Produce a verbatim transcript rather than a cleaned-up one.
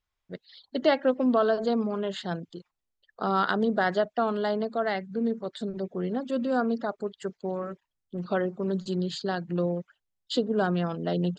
এটা একরকম বলা যায় মনের শান্তি। আহ, আমি বাজারটা অনলাইনে করা একদমই পছন্দ করি না, যদিও আমি কাপড় চোপড়, ঘরের কোনো জিনিস লাগলো সেগুলো আমি অনলাইনে